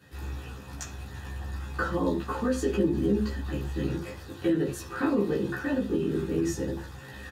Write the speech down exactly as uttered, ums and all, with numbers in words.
called Corsican mint, I think, and it's probably incredibly invasive.